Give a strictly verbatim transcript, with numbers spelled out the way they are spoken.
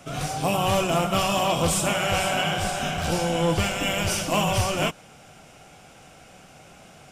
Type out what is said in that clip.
حالنا حسین خوبه حال